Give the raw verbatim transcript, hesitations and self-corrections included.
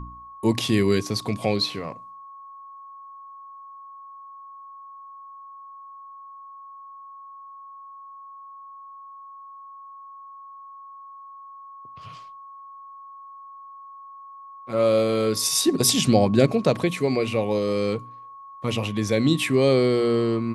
Ok, ouais, ça se comprend aussi, ouais. Euh, si, si, bah si, je m'en rends bien compte après, tu vois, moi, genre, euh, enfin, genre j'ai des amis, tu vois. euh,